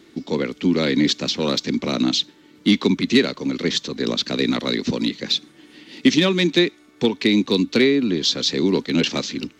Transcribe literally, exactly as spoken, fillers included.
su cobertura en estas horas tempranas y compitiera con el resto de las cadenas radiofónicas. Y finalmente, porque encontré, les aseguro que no es fácil,